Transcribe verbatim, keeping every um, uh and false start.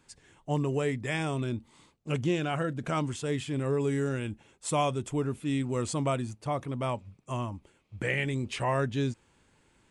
on the way down. And again, I heard the conversation earlier and saw the Twitter feed where somebody's talking about um, banning charges.